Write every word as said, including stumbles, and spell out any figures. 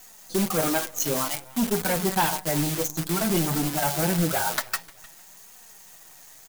Incoronazione in cui prese parte all'investitura del nuovo imperatore Mughal.